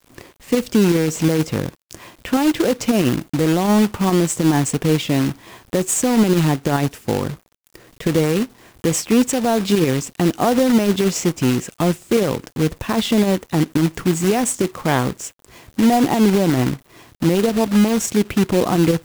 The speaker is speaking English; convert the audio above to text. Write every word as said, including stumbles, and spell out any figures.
fifty years later, trying to attain the long-promised emancipation that so many had died for. Today, the streets of Algiers and other major cities are filled with passionate and enthusiastic crowds, men and women, made up of mostly people under